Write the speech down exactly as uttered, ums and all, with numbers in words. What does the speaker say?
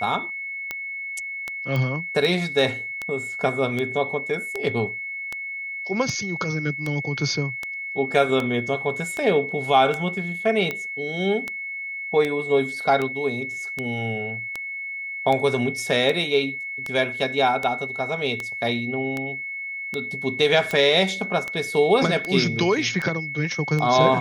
tá? Aham. Três delas, o casamento não aconteceu. Como assim o casamento não aconteceu? O casamento não aconteceu por vários motivos diferentes. Um foi os noivos ficaram doentes com, com uma coisa muito séria e aí tiveram que adiar a data do casamento. Só que aí não. no- Tipo, teve a festa para as pessoas, Mas né? os Porque. dois ficaram doentes, foi uma coisa muito séria?